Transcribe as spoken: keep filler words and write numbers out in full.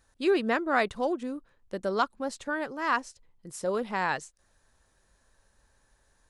You remember I told you that the luck must turn at last, and so it has.